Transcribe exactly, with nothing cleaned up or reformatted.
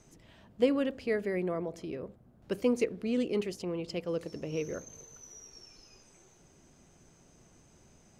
they would appear very normal to you. But things get really interesting when you take a look at the behavior.